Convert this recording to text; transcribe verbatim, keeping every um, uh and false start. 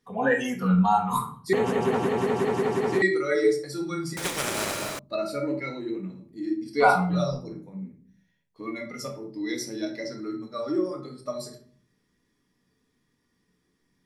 como lejito, hermano. Sí, sí, sí, sí, sí, sí, sí, sí, sí, pero ahí es, es un buen sitio para, para hacer lo que hago yo, ¿no? Y, y estoy claro. asociado con, con, con una empresa portuguesa ya que hace lo mismo que hago yo, entonces estamos